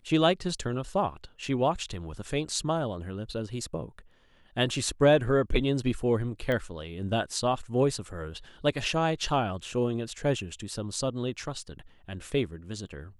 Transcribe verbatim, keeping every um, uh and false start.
She liked his turn of thought. She watched him with a faint smile on her lips as he spoke, and she spread her opinions before him carefully in that soft voice of hers, like a shy child showing its treasures to some suddenly trusted and favored visitor.